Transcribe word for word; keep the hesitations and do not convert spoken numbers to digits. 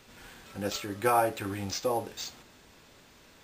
and that's your guide to reinstall this.